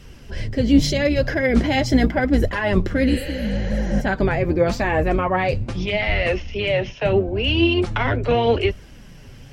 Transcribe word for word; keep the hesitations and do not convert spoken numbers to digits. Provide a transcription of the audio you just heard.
Because you share your current passion and purpose. I am pretty talking about Every Girl Shines. Am I right? Yes, yes. So we, our goal is